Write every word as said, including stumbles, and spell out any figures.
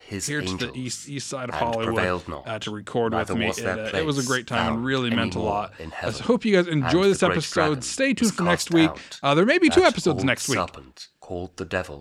his here to the east east side of Hollywood uh, to record with me. And, uh, it was a great time and really meant a lot. I hope you guys enjoy this episode. Stay tuned for next week. Uh, there may be two episodes next week. Called the devil.